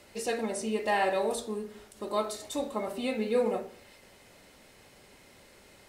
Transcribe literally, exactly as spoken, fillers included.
Så kan man sige, at der er et overskud for godt to komma fire millioner.